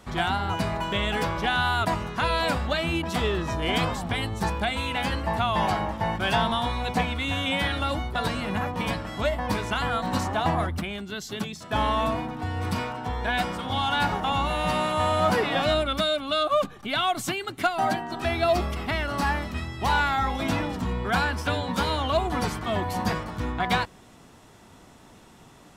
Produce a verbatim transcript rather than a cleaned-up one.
Job, better job, higher wages, expenses paid and the car. But I'm on the T V here locally and I can't quit cause I'm the star, Kansas City Star. That's what I oh, you ought to see my car, it's a big old Cadillac, wire wheels, rhinestones all over the spokes. I got